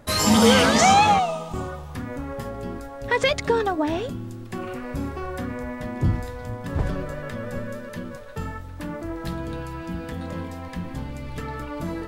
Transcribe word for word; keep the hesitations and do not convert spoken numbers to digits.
Has it gone away?